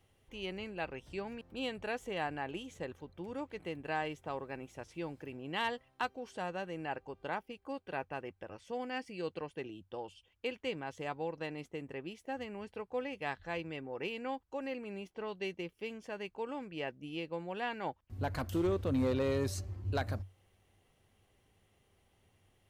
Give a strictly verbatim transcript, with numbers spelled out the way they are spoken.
tiene en la región mientras se analiza el futuro que tendrá esta organización criminal acusada de narcotráfico, trata de personas y otros delitos. El tema se aborda en esta entrevista de nuestro colega Jaime Moreno con el ministro de Defensa de Colombia, Diego Molano. La captura de Otoniel es la captura